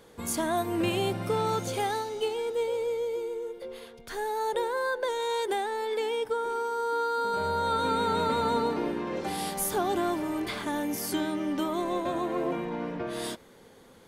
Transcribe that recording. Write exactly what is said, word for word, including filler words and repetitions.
장미꽃 향기는 바람에 날리고 서러운 한숨도